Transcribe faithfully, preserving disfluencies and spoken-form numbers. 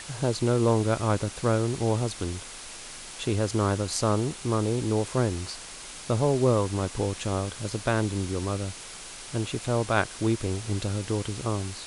has no longer either throne or husband. She has neither son, money, nor friends. The whole world, my poor child, has abandoned your mother." And she fell back weeping into her daughter's arms.